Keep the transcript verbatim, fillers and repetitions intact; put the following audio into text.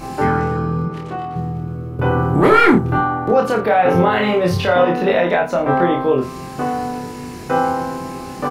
What's up guys, my name is Charlie. Today I got something pretty cool to